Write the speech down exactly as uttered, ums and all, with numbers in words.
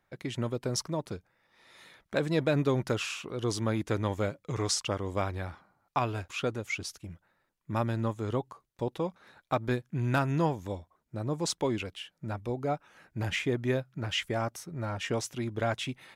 jakieś nowe tęsknoty. Pewnie będą też rozmaite nowe rozczarowania, ale przede wszystkim mamy nowy rok po to, aby na nowo, na nowo spojrzeć na Boga, na siebie, na świat, na siostry i braci